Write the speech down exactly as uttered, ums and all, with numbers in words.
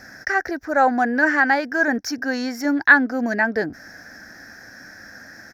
खाख्रिफोराव मोन्नो हानाय गोरोनथि गैयैजों आं गोमोनांदों।